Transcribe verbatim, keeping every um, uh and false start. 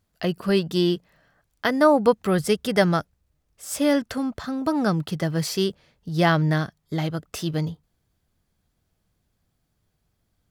ꯑꯩꯈꯣꯏꯒꯤ ꯑꯅꯧꯕ ꯄ꯭ꯔꯣꯖꯦꯛꯠꯀꯤꯗꯃꯛ ꯁꯦꯜ ꯊꯨꯝ ꯐꯪꯕ ꯉꯝꯈꯤꯗꯕꯁꯤ ꯌꯥꯝꯅ ꯂꯥꯏꯕꯛ ꯊꯤꯕꯅꯤ ꯫